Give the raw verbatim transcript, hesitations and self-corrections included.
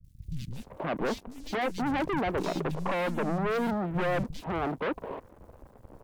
published. Well, he has another one. It's called The Nearly Red Handbook.